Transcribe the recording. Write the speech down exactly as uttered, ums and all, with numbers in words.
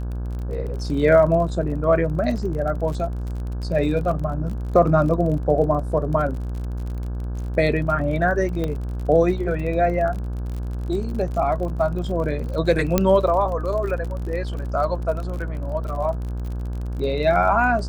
Eh, sí llevamos saliendo varios meses y ya la cosa se ha ido tornando, tornando como un poco más formal. Pero imagínate que hoy yo llegué allá y le estaba contando sobre, o que tengo un nuevo trabajo, luego hablaremos de eso, le estaba contando sobre mi nuevo trabajo. Y ella, ah,